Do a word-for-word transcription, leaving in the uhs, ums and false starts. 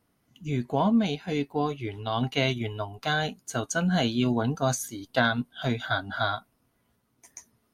如果未去過元朗嘅元龍街就真係要搵個時間去行下